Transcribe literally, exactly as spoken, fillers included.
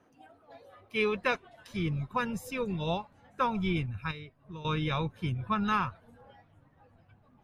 叫得乾坤燒鵝，當然係內有乾坤啦